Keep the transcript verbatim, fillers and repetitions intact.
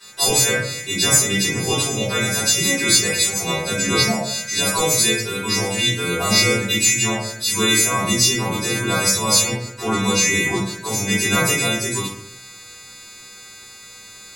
En fait, eh bien, ces métiers, nous retrouvons en pleine attractivité, puis aussi la question fondamentale du logement. Je veux dire, quand vous êtes euh, aujourd'hui euh, un jeune étudiant qui veut aller faire un métier dans l'hôtel ou la restauration pour le mois de juillet, quand vous mettez l'intégralité de votre